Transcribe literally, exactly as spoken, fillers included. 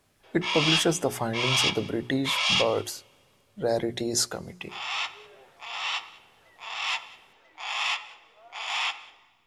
It publishes the findings of the British Birds Rarities Committee.